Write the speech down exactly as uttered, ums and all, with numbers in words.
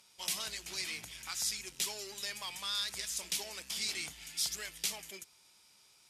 A hundred with it. I see the goal in my mind. Yes, I'm gonna get it. Strength come from